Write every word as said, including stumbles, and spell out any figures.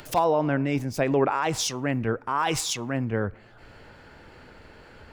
fall on their knees and say, Lord, I surrender. I surrender.